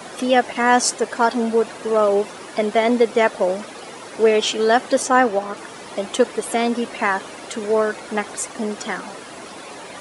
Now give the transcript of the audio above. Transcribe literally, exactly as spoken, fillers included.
Thea passed the cottonwood grove and then the depot, where she left the sidewalk and took the sandy path toward Mexican Town.